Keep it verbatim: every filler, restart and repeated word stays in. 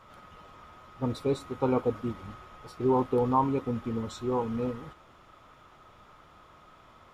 Doncs fes tot allò que et digui. Escriu el teu nom i a continuació el meu...